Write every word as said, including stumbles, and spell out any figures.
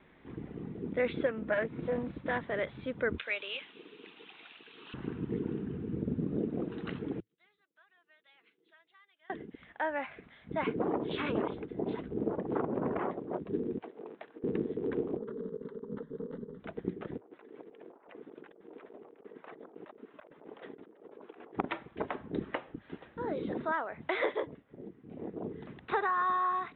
There's some boats and stuff, and it's super pretty. There's a boat over there, so I'm trying to go over there to show you. Oh, there's a flower. Ta-da!